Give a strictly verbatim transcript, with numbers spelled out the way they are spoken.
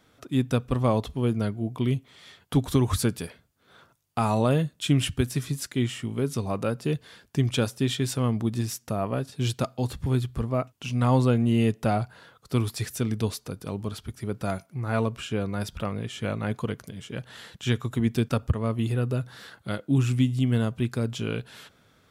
je tá prvá odpoveď na Google, tú, ktorú chcete. Ale čím špecifickejšiu vec hľadáte, tým častejšie sa vám bude stávať, že tá odpoveď prvá že naozaj nie je tá, ktorú ste chceli dostať, alebo respektíve tá najlepšia, najsprávnejšia, najkorektnejšia. Čiže ako keby to je tá prvá výhrada. Už vidíme napríklad, že